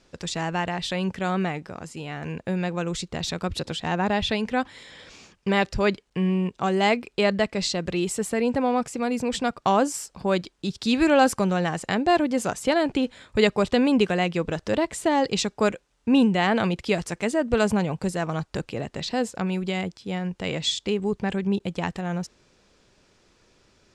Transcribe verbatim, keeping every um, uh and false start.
elvárásainkra, meg az ilyen önmegvalósítással kapcsolatos elvárásainkra, mert hogy a legérdekesebb része szerintem a maximalizmusnak az, hogy így kívülről azt gondolná az ember, hogy ez azt jelenti, hogy akkor te mindig a legjobbra törekszel, és akkor minden, amit kiadsz a kezedből, az nagyon közel van a tökéleteshez, ami ugye egy ilyen teljes tévút, mert hogy mi egyáltalán az